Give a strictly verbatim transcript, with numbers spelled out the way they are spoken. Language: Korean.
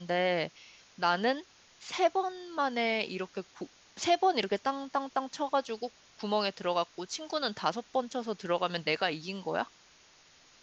근데 나는 세 번 만에 이렇게 구, 세 번 이렇게 땅땅땅 쳐가지고 구멍에 들어갔고 친구는 다섯 번 쳐서 들어가면 내가 이긴 거야?